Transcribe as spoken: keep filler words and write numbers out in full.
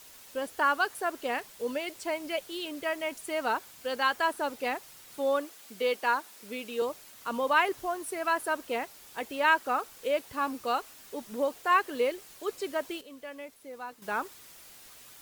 प्रस्तावकसभकेँ उमेद छनि जे ई इंटरनेट सेवा प्रदातासभकेँ phone, data, video आ mobile phone सेवासभकेँ अँटिया कऽ एक ठाम कऽ उपभोक्ताक लेल उच्च गति इंटरनेट सेवाक दाम